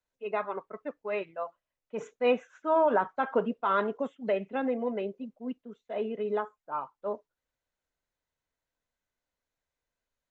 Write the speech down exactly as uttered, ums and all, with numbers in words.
spiegavano proprio quello, che spesso l'attacco di panico subentra nei momenti in cui tu sei rilassato.